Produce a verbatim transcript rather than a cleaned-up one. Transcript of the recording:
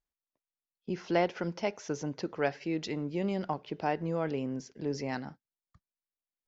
He fled from Texas and took refuge in Union-occupied New Orleans, Louisiana.